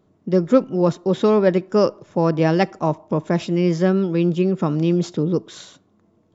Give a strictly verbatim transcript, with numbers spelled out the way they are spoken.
the group was also ridiculed for their lack of professionalism ranging from names to looks